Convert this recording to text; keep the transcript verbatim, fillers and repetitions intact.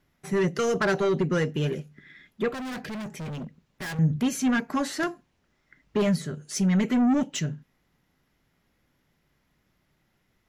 de todo para todo tipo de pieles. Yo cuando las cremas tienen tantísimas cosas, pienso, si me meten mucho